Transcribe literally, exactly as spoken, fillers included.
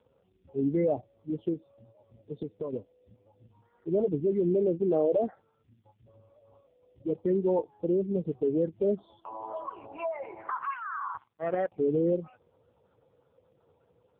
Y vea, y eso es, eso es todo. Y bueno, pues ya en menos de una hora ya tengo tres macetehuertos para poder